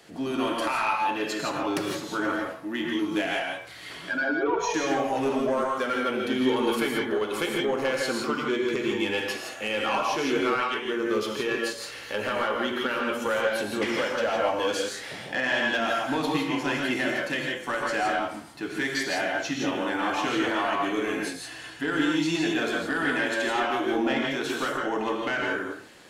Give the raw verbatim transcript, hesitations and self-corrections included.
glued on top and it's come loose. We're going to re-glue that. And I will show a little work that I'm going to do on the fingerboard. The fingerboard has some pretty good pitting in it, and I'll show you how I get rid of those pits and how I recrown the frets and do a fret job on this. And uh, most people think you have to take the frets out to fix that, but you don't, and I'll show you how I do it. And it's very easy, and it does a very nice job. It will make this fretboard look better